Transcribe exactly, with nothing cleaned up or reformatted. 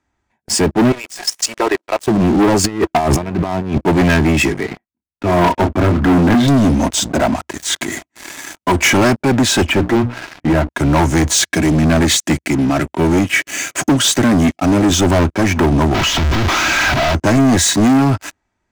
se poněvíce střídaly pracovní úrazy a zanedbání povinné výživy. To opravdu nezní moc dramaticky. Oč lépe by se četl, jak novic kriminalistiky Markovič v ústraní analyzoval každou novou sobu a tajně snil,